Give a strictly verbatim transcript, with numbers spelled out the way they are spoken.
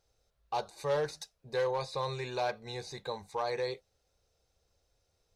At first there was only live music on Friday.